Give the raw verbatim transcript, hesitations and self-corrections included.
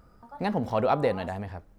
งั้นผมขอดูอัปเดตหน่อยได้ไหมครับ